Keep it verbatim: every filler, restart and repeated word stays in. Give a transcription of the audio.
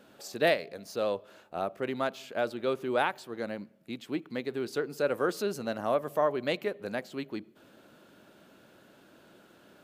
today. And so uh, pretty much as we go through Acts, we're going to each week make it through a certain set of verses, and then however far we make it, the next week we